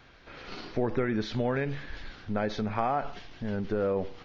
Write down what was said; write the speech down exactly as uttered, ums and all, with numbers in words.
four thirty this morning, nice and hot, and uh,